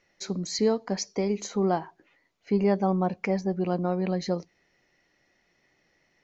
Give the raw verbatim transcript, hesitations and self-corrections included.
Assumpció Castell Solà, filla del marquès de Vilanova i la Geltrú.